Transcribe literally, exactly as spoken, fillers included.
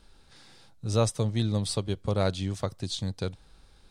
z Aston Villą sobie poradził faktycznie ten